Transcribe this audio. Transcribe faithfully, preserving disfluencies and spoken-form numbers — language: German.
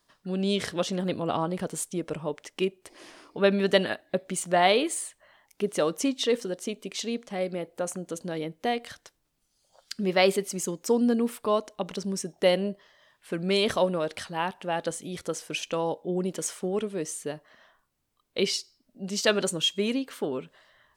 wo ich wahrscheinlich nicht mal eine Ahnung habe, dass es die überhaupt gibt. Und wenn man dann etwas weiss, gibt es ja auch Zeitschrift oder Zeitung, die schreibt, hey, wir haben das und das neu entdeckt. Wir weiss jetzt, wieso die Sonne aufgeht, aber das muss dann für mich auch noch erklärt werden, dass ich das verstehe, ohne das Vorwissen. Ist, ich stelle mir das noch schwierig vor.